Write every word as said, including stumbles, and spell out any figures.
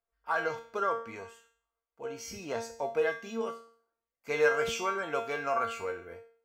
a los propios policías operativos que le resuelven lo que él no resuelve.